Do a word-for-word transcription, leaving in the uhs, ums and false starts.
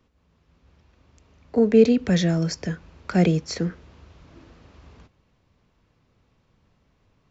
убери пожалуйста корицу